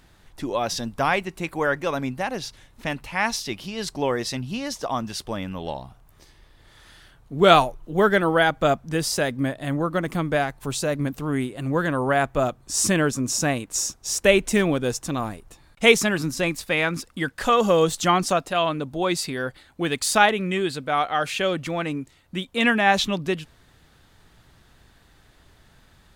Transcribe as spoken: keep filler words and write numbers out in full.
to us and died to take away our guilt. I mean, that is fantastic. He is glorious, and he is on display in the law. Well, we're going to wrap up this segment, and we're going to come back for segment three, and we're going to wrap up Sinners and Saints. Stay tuned with us tonight. Hey, Sinners and Saints fans, your co-host, John Sawtelle and the boys here, with exciting news about our show joining the International Digital